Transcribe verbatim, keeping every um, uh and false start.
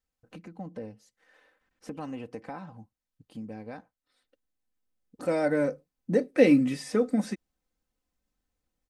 O que que acontece? Você planeja ter carro aqui em B H? Cara, depende. Se eu conseguir.